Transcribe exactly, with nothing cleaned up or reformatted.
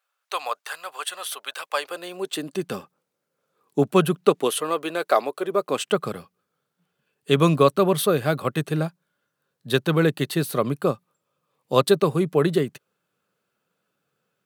ତ ମଧ୍ୟାହ୍ନ ଭୋଜନ ସୁବିଧା ପାଇବା ନେଇ ମୁଁ ଚିନ୍ତିତ। ଉପଯୁକ୍ତ ପୋଷଣ ବିନା କାମ କରିବା କଷ୍ଟକର, ଏବଂ ଗତ ବର୍ଷ ଏହା ଘଟିଥିଲା ଯେତେବେଳେ କିଛି ଶ୍ରମିକ ଅଚେତ ହୋଇ ପଡ଼ିଯାଇଥିଲେ।